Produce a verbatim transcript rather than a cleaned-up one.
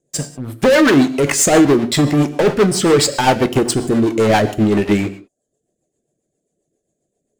very exciting to the open source advocates within the A I community